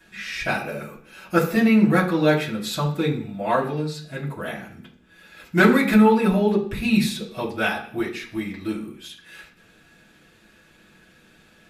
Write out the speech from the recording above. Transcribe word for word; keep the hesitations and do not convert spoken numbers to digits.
Shadow, a thinning recollection of something marvelous and grand. Memory can only hold a piece of that which we lose.